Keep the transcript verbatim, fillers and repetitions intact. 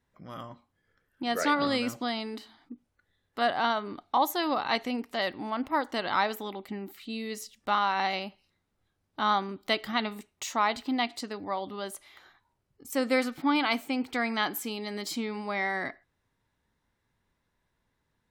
Well. Yeah, it's right, not really explained. But um, also, I think that one part that I was a little confused by, um, that kind of tried to connect to the world was, so there's a point, I think, during that scene in the tomb where